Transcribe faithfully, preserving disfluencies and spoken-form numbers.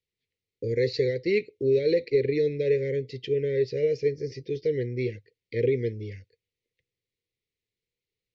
Horrexegatik, udalek herri ondare garrantzitsuena bezala zaintzen zituzten mendiak, herri mendiak.